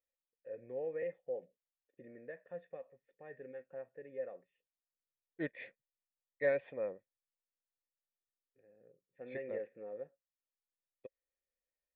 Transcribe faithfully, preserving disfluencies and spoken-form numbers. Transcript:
E, No Way Home filminde kaç farklı Spider-Man karakteri yer alır? üç. Gelsin abi. E, senden Süper. gelsin abi.